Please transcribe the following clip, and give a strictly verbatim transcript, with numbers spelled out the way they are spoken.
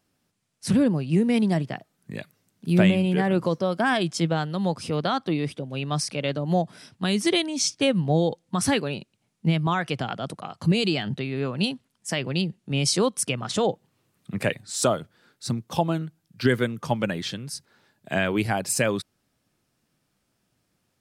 それよりも有名になりたい。Yeah. 有名になることが一番の目標だという人もいますけれども、まあ、いずれにしても、まあ、最後にね、マーケターだとかコメディアンというように最後に名詞をつけましょう。Okay, so some common driven combinations.、Uh, we had sales